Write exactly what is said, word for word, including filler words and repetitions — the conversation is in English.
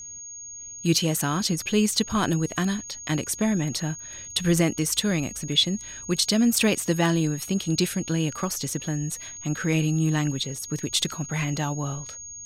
U T S Art is pleased to partner with Anat and Experimenter to present this touring exhibition, which demonstrates the value of thinking differently across disciplines and creating new languages with which to comprehend our world.